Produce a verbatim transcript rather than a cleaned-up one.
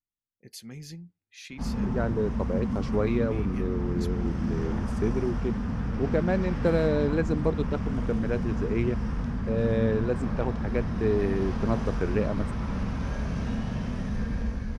It's amazing, she said. ترجع لطبيعتها شوية وال وال وال والصدر وكده، وكمان أنت لازم برضه تاخد مكملات غذائية، آآ لازم تاخد حاجات تنضّف الرئة مثلًا.